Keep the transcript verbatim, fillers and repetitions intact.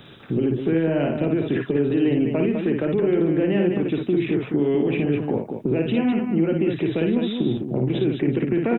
в лице соответствующих подразделений полиции, которые разгоняли протестующих очень легко. Затем Европейский Союз в брюссельской интерпретации